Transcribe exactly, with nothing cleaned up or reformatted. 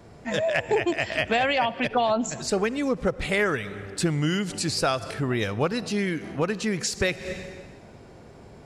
Very Afrikaans. So when you were preparing to move to South Korea, what did you what did you expect